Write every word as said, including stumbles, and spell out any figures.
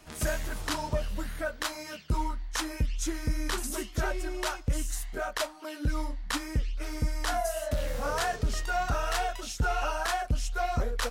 Центр в клубах, выходные тут чичи. Мы катим на икс пять и люди. А это что? А это что? А это что?